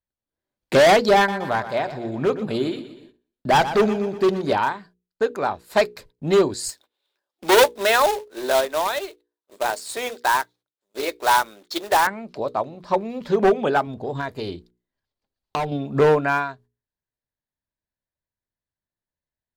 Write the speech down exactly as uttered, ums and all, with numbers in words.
Kẻ gian và kẻ thù nước Mỹ đã tung tin giả, tức là fake news, bóp méo lời nói và xuyên tạc việc làm chính đáng của Tổng thống thứ bốn mươi lăm của Hoa Kỳ, ông Donald